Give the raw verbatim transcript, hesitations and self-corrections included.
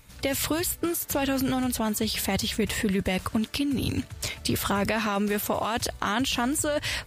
der frühestens zweitausendneunundzwanzig fertig wird für Lübeck und Kinnin. Die Frage haben wir vor Ort Arndt Schanze